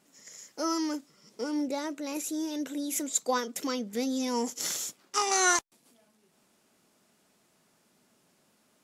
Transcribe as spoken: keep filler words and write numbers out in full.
Um, um, God bless you, and please subscribe to my video. Uh